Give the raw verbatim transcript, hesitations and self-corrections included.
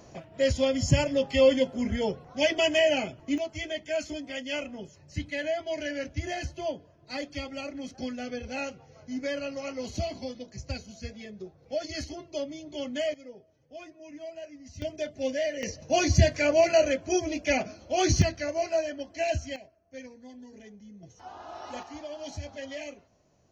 de suavizar lo que hoy ocurrió. No hay manera y no tiene caso engañarnos. Si queremos revertir esto, hay que hablarnos con la verdad y verlo a los ojos lo que está sucediendo. Hoy es un domingo negro. Hoy murió la división de poderes. Hoy se acabó la república. Hoy se acabó la democracia. Pero no nos rendimos. Y aquí vamos a pelear